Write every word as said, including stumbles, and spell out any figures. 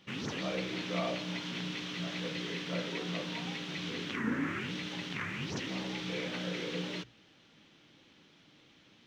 Vale, cuidado.